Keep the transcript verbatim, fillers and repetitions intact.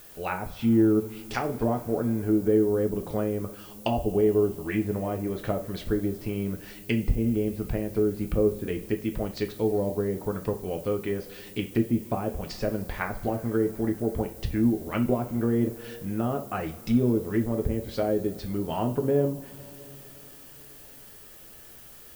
last year. Calvin Throckmorton, who they were able to claim off of waivers, the reason why he was cut from his previous team. In ten games with the Panthers, he posted a fifty point six overall grade according to Pro Football Focus, a fifty-five point seven pass blocking grade, forty-four point two run blocking grade. Not ideal. The reason why the Panthers decided to move on from him.